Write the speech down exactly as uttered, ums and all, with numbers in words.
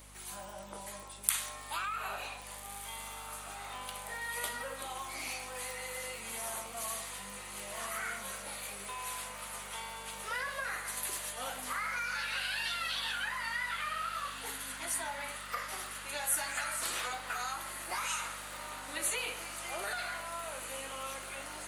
Let me see.